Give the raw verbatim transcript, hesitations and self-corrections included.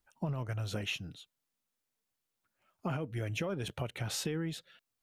on organizations. I hope you enjoy this podcast series